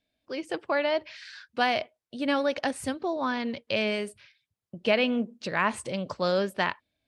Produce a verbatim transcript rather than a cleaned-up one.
supported. But, you know, like a simple one is getting dressed in clothes that